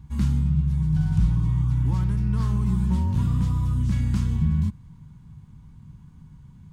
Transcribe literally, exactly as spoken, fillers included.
Wanna know you more.